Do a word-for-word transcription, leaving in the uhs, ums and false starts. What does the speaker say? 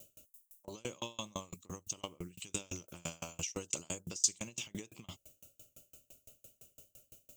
والله آه، أنا جرّبت ألعب قبل كده آآ شوية ألعاب، بس كانت حاجات محدودة